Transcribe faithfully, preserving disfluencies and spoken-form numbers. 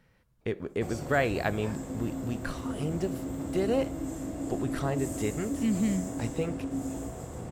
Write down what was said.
it it was great. I mean, we, we kind of did it, but we kind of didn't. Mm-hmm. I think